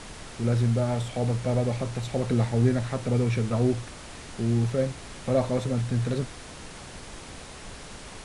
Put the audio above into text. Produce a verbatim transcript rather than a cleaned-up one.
ولازم بقى اصحابك بقى بدأوا، حتى اصحابك اللي حوالينك حتى بدأوا يشجعوك وفاهم. فلا خلاص، ما انت أنت لازم